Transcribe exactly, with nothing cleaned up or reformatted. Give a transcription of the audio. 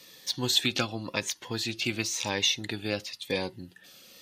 Das muss wiederum als positives Zeichen gewertet werden.